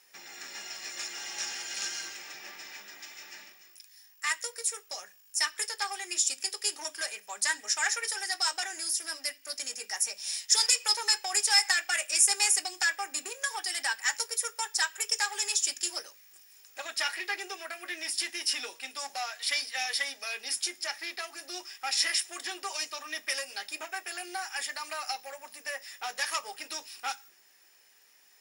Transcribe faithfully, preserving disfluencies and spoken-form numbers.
এত কিছুর পর চাকরি তো তাহলে নিশ্চিত, কিন্তু কি ঘটলো এরপর জানবো। সরাসরি চলে যাবো আবারও নিউজ রুমে আমাদের প্রতিনিধির কাছে। সন্দীপ, প্রথমে পরিচয়, তারপর এসএমএস এবং তারপর বিভিন্ন হোটেলে ডাক, এত কিছুর পর চাকরি কি তাহলে নিশ্চিত, কি হলো? দেখো, চাকরিটা কিন্তু মোটামুটি নিশ্চিতই ছিল, কিন্তু সেই সেই নিশ্চিত চাকরিটাও কিন্তু শেষ পর্যন্ত ওই তরুণী পেলেন না। কিভাবে পেলেন না সেটা আমরা পরবর্তীতে দেখাবো, কিন্তু